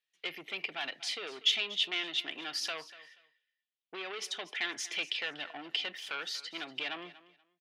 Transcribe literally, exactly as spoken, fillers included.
if you think about it too, change management, you know, so we always told parents take care of their own kid first, you know, get them